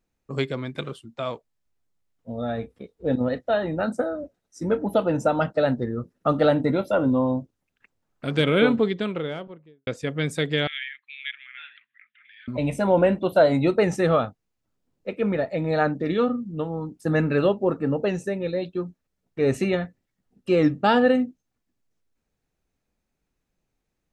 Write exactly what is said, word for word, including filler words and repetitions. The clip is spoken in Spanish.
lógicamente el resultado. Ay, que- bueno, esta adivinanza sí me puso a pensar más que la anterior. Aunque la anterior, ¿sabes? No. La terror era un Yo, poquito enredada porque te hacía pensar que era no. en ese momento, ¿sabes? Yo pensé, "Joa, es que mira, en el anterior no se me enredó porque no pensé en el hecho que decía que el padre